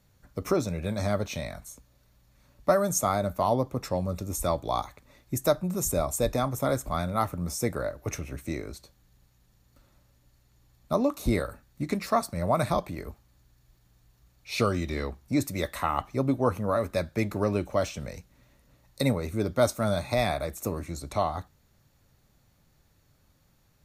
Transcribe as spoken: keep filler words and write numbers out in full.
The prisoner didn't have a chance. Byron sighed and followed the patrolman to the cell block. He stepped into the cell, sat down beside his client, and offered him a cigarette, which was refused. "Now look here. You can trust me. I want to help you." "Sure you do. You used to be a cop. You'll be working right with that big gorilla who questioned me. Anyway, if you were the best friend I had, I'd still refuse to talk."